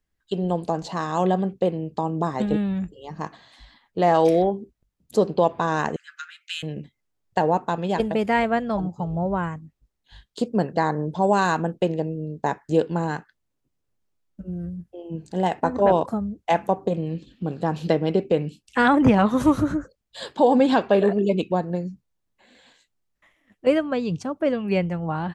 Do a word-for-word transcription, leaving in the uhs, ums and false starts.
กินนมตอนเช้าแล้วมันเป็นตอนบ่ายอืกันอย่างมเงี้ยค่ะแล้วส่วนตัวปาจริงๆปาไม่เป็นแต่ว่าปาไม่อยากเป็นไปได้ว่านมของเมื่อวานคิดเหมือนกันเพราะว่ามันเป็นกันแบบเยอะมากอืมอืมนั่นแหละปาก็แบบความแอปว่าเป็นเหมือนกันแต่ไม่ได้เป็นอ้าวเดี๋ยว เพราะว่าไม่อยากไปโรงเรียนอีกวันหนึงเอ้ยทำไมหญิงชอบไปโรงเรียนจังวะ